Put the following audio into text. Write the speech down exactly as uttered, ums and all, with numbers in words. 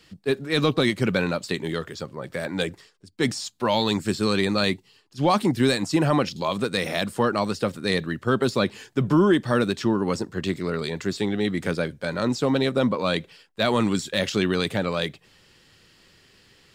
It, it looked like it could have been in upstate New York or something like that. And like this big sprawling facility, and like just walking through that and seeing how much love that they had for it and all the stuff that they had repurposed. Like the brewery part of the tour wasn't particularly interesting to me because I've been on so many of them, but like that one was actually really kind of like,